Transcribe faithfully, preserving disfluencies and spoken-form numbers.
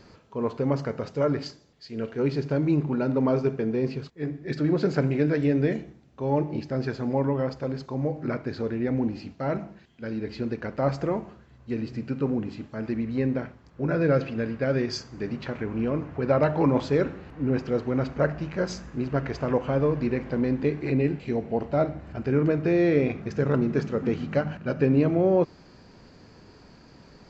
con los temas catastrales, sino que hoy se están vinculando más dependencias. Estuvimos en San Miguel de Allende con instancias homólogas tales como la Tesorería Municipal, la Dirección de Catastro y el Instituto Municipal de Vivienda. Una de las finalidades de dicha reunión fue dar a conocer nuestras buenas prácticas, misma que está alojado directamente en el Geoportal. Anteriormente, esta herramienta estratégica la teníamos